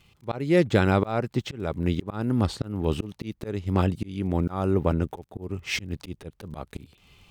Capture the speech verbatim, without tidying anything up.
واریاہ جاناوار تہِ چھِ لَبنہٕ یِوان مثلن وۄزُل تیتر، ہمالیٲیی مونال، ونہٕ کۄکُر، شیٖنہٕ تیتر تہٕ باقی۔